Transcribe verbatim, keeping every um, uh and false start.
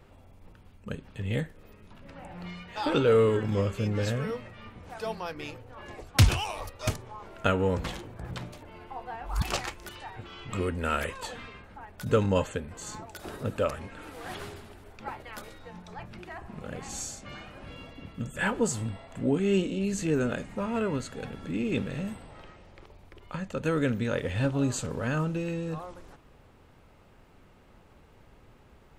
Wait, in here? Hello, Muffin Man. Don't mind me. I won't. Good night. The muffins are done. Nice. That was way easier than I thought it was gonna be, man. I thought they were gonna be like heavily surrounded.